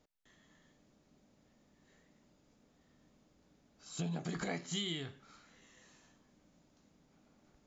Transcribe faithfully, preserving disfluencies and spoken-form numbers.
сеня прекрати